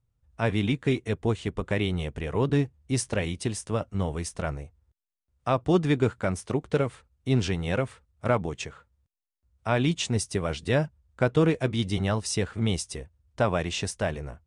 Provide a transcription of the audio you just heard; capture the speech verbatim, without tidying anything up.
о великой эпохе покорения природы и строительства новой страны, о подвигах конструкторов, инженеров, рабочих, о личности вождя, который объединял всех вместе, товарища Сталина.